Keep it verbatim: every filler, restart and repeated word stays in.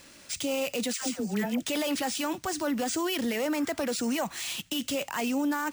Es que ellos configuran que la inflación pues volvió a subir levemente, pero subió, y que hay una